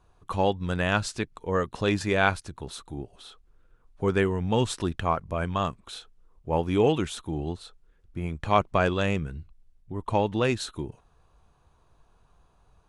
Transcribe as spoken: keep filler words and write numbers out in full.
called monastic or ecclesiastical schools, for they were mostly taught by monks, while the older schools, being taught by laymen, were called lay schools.